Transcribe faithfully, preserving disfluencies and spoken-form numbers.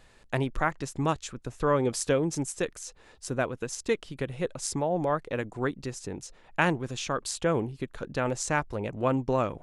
And he practiced much with the throwing of stones and sticks, so that with a stick he could hit a small mark at a great distance, and with a sharp stone he could cut down a sapling at one blow.